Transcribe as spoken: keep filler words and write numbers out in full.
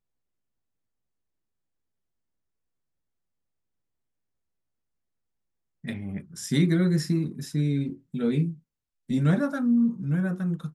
Eh, sí, creo que sí, sí lo vi. Y no era tan, no era tan